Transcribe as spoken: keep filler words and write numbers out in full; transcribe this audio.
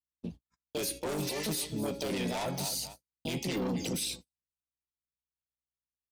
expostos, motorizados, entre outros.